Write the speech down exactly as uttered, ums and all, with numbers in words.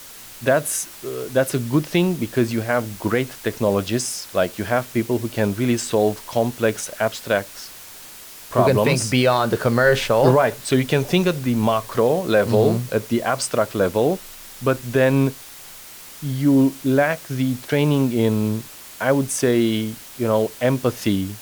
That's uh, that's a good thing because you have great technologists. Like you have people who can really solve complex, abstract problems. You can think beyond the commercial. Right. So you can think at the macro level, mm-hmm. at the abstract level, but then you lack the training in, I would say, you know, empathy